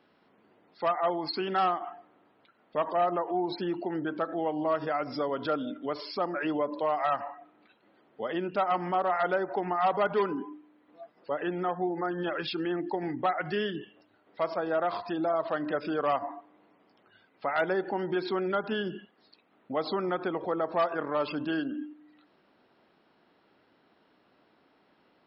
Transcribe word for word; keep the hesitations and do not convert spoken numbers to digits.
فأوصنا فقال أوصيكم بتقوى الله عز وجل والسمع والطاعة وإن تأمر عليكم عبد فإنه من يعش منكم بعدي فسيرى اختلافا كثيرا فعليكم بسنتي وسنة الخلفاء الراشدين